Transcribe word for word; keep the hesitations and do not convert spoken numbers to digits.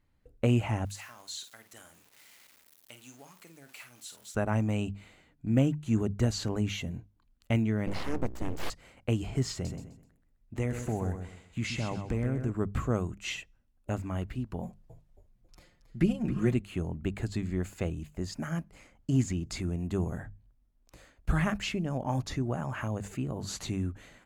Ahab's house are done, and you walk in their counsels, that I may make you a desolation, and your inhabitants a hissing. Therefore you shall bear the reproach of my people. Being ridiculed because of your faith is not easy to endure. Perhaps you know all too well how it feels to